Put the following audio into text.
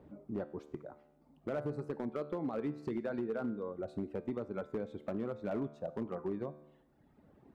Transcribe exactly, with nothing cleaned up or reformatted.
de acústica. Gracias a este contrato, Madrid seguirá liderando las iniciativas de las ciudades españolas en la lucha contra el ruido